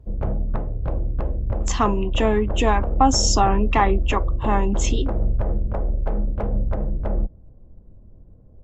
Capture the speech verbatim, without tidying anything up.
沉醉着不想繼續向前